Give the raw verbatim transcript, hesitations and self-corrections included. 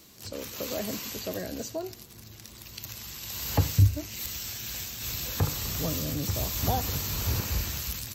So we'll go ahead and put this over here on this one. One ring is off that.